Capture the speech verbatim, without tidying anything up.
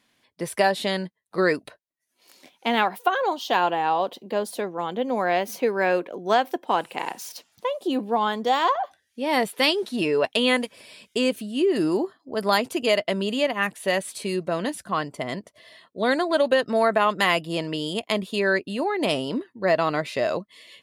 discussion group. And our final shout out goes to Rhonda Norris, who wrote, "Love the podcast." Thank you, Rhonda. Yes, thank you. And if you would like to get immediate access to bonus content, learn a little bit more about Maggie and me, and hear your name read on our show,